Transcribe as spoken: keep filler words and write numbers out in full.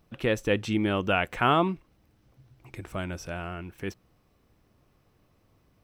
podcast at gmail dot com. You can find us on Facebook.